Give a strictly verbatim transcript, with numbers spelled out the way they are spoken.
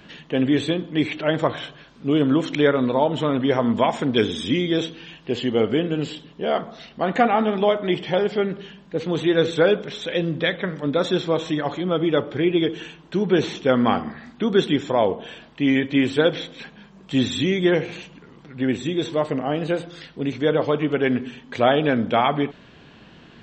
Denn wir sind nicht einfach nur im luftleeren Raum, sondern wir haben Waffen des Sieges, des Überwindens. Ja, man kann anderen Leuten nicht helfen. Das muss jeder selbst entdecken. Und das ist, was ich auch immer wieder predige. Du bist der Mann. Du bist die Frau, die, die selbst die Siege, die Siegeswaffen einsetzt. Und ich werde heute über den kleinen David